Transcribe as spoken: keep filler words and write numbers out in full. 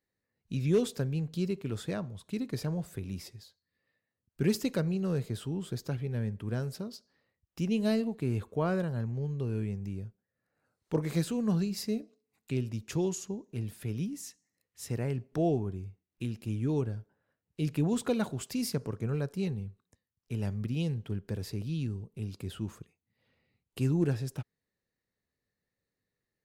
Y Dios también quiere que lo seamos, quiere que seamos felices. Pero este camino de Jesús, estas bienaventuranzas, tienen algo que descuadran al mundo de hoy en día. Porque Jesús nos dice que el dichoso, el feliz, será el pobre, el que llora, el que busca la justicia porque no la tiene, el hambriento, el perseguido, el que sufre. Qué duras estas